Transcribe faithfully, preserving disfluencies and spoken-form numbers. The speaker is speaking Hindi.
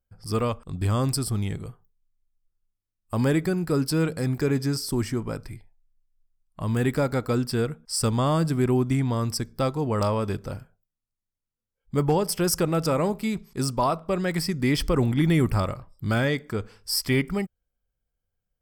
जरा ध्यान से सुनिएगा। American culture encourages sociopathy. America का कल्चर समाज विरोधी मानसिकता को बढ़ावा देता है। मैं बहुत स्ट्रेस करना चाह रहा हूं कि इस बात पर मैं किसी देश पर उंगली नहीं उठा रहा, मैं एक स्टेटमेंट